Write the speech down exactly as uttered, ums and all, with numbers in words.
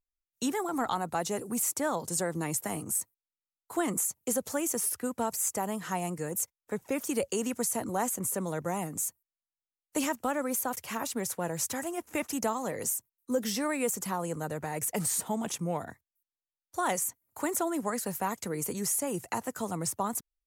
Even when we're on a budget, we still deserve nice things. Quince is a place to scoop up stunning high-end goods for fifty to eighty percent less than similar brands. They have buttery soft cashmere sweaters starting at fifty dollars, luxurious Italian leather bags, and so much more. Plus, Quince only works with factories that use safe, ethical, and responsible.